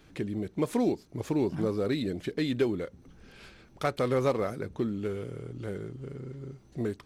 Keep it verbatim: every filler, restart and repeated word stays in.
كلمة مفروض مفروض نعم. نظريا في أي دولة قطع نظر على كل ما